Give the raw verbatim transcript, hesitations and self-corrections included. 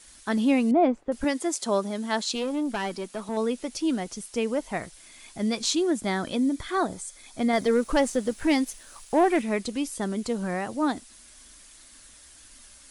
On hearing this, the princess told him how she had invited the holy Fatima to stay with her, and that she was now in the palace, and at the request of the prince ordered her to be summoned to her at once.